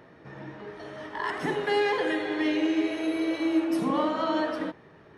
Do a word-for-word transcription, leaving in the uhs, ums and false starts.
I can barely breathe towards you.